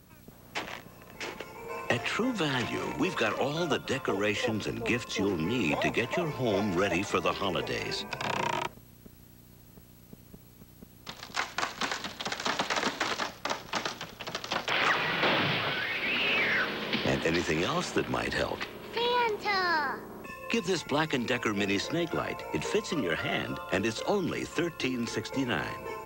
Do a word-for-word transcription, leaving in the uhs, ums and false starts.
At True Value, we've got all the decorations and gifts you'll need to get your home ready for the holidays. And anything else that might help. Santa! Give this Black and Decker Mini Snake Light. It fits in your hand, and it's only thirteen sixty-nine.